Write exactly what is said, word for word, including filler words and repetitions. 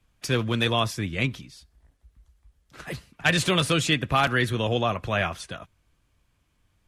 to when they lost to the Yankees. I, I just don't associate the Padres with a whole lot of playoff stuff.